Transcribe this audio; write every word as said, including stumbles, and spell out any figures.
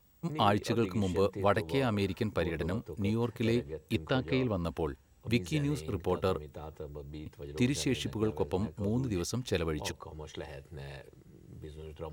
ആഴ്ചകൾക്ക് മുമ്പ് വടക്കേ അമേരിക്കൻ പര്യടനം ന്യൂയോർക്കിലെ ഇത്താക്കയിൽ വന്നപ്പോൾ വിക്കിന്യൂസ് റിപ്പോർട്ടർ തിരുശേഷിപ്പുകൾക്കൊപ്പം മൂന്ന് ദിവസം ചെലവഴിച്ചു.